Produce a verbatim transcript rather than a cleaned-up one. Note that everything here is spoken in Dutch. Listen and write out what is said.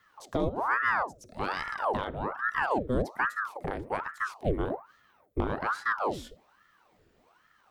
Scope. Nou, dan gebeurt het. Prima. Maar als je dus